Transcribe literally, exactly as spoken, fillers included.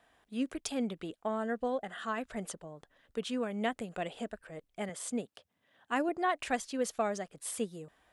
You pretend to be honorable and high-principled, but you are nothing but a hypocrite and a sneak. I would not trust you as far as I could see you.